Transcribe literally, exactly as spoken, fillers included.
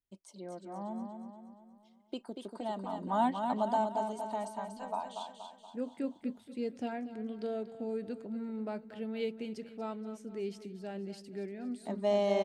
Getiriyorum. bir kutu kremam var ama daha fazla istersen de var. Yok yok bir kutu yeter. Bunu da koyduk. Hmm, bak kremayı ekleyince kıvam nasıl değişti, güzelleşti görüyor musun? Evet.